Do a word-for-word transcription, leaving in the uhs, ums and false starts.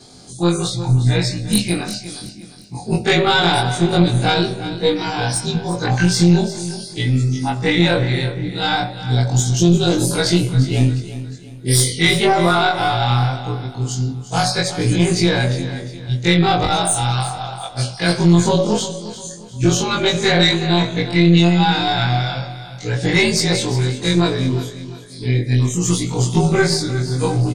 Pues como ciudades indígenas. Un tema fundamental, un tema importantísimo en materia de la, de la construcción de una democracia incluyente. Eh, ella va a, con su vasta experiencia y tema, va a, a platicar con nosotros. Yo solamente haré una pequeña referencia sobre el tema de los, de, de los usos y costumbres, desde luego